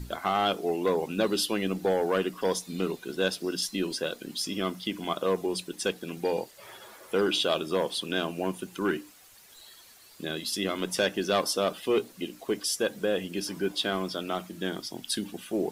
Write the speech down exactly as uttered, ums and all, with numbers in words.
the high or low. I'm never swinging the ball right across the middle because that's where the steals happen. You see how I'm keeping my elbows protecting the ball. Third shot is off, so now I'm one for three. Now you see how I'm attacking his outside foot, get a quick step back, he gets a good challenge, I knock it down, so I'm two for four.